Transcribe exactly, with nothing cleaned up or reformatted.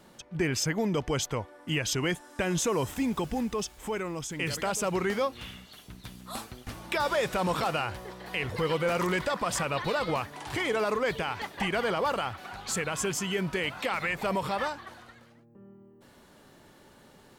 del segundo puesto. Y a su vez, tan solo cinco puntos fueron los encargados. ¿Estás aburrido? ¡Cabeza mojada! El juego de la ruleta pasada por agua. Gira la ruleta, tira de la barra. ¿Serás el siguiente cabeza mojada?